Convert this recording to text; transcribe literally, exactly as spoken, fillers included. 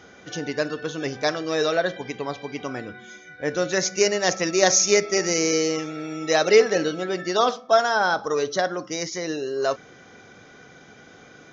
ochenta y tantos pesos mexicanos, nueve dólares, poquito más, poquito menos. Entonces tienen hasta el día siete de, de abril del dos mil veintidós para aprovechar lo que es el... La